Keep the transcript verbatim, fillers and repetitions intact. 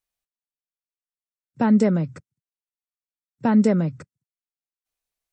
Pandemic. Pandemic.